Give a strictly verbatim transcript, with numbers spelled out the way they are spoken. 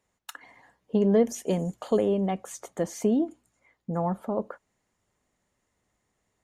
He lives in Clay-next-the-Sea, Norfolk.